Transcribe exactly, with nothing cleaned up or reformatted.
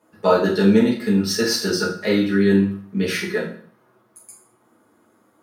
by the Dominican Sisters of Adrian, Michigan.